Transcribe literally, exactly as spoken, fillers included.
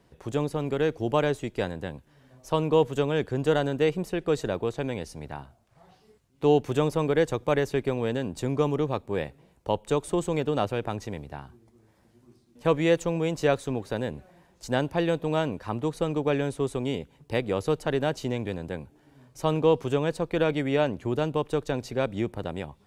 부정선거를 고발할 수 있게 하는 등 선거 부정을 근절하는 데 힘쓸 것이라고 설명했습니다. 또 부정선거를 적발했을 경우에는 증거물을 확보해 법적 소송에도 나설 방침입니다. 협의회 총무인 지학수 목사는 지난 팔 년 동안 감독선거 관련 소송이 백육 차례나 진행되는 등 선거 부정을 척결하기 위한 교단법적 장치가 미흡하다며